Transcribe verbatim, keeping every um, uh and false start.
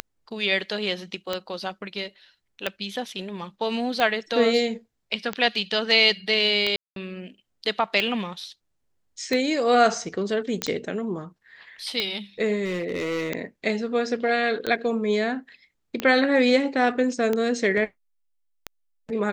cubiertos y ese tipo de cosas, porque la pizza sí nomás. Podemos usar estos, Sí, estos platitos de, de, mm, de papel nomás. sí, o así con servilleta nomás. Sí. Eh, eso puede ser para la comida. Y para las bebidas estaba pensando de ser más